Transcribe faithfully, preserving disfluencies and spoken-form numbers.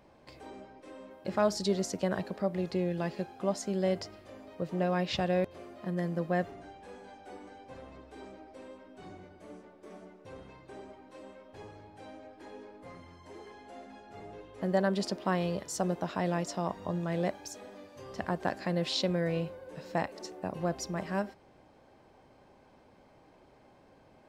If I was to do this again, I could probably do like a glossy lid with no eyeshadow and then the web. And then I'm just applying some of the highlighter on my lips to add that kind of shimmery effect that webs might have.